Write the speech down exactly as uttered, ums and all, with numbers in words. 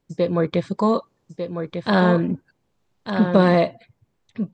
a bit more difficult. A bit more difficult. Um, Um, but